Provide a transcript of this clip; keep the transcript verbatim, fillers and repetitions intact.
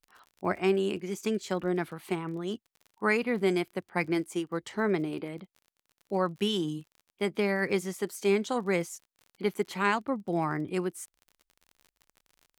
or any existing children of her family greater than if the pregnancy were terminated, or B, that there is a substantial risk that if the child were born, it would